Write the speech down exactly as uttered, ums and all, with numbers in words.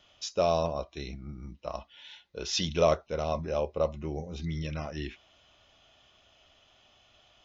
města a ty, ta sídla, která byla opravdu zmíněna i v